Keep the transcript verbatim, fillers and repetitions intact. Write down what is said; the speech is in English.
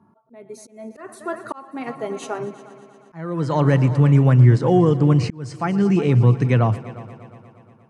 medicine, and that's what caught my attention. Ira was already twenty-one years old when she was finally able to get off.